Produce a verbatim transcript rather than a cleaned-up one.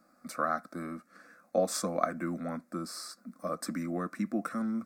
interactive. Also, I do want this uh, to be where people can